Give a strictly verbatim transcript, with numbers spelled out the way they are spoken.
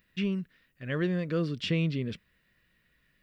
changing, and everything that goes with changing is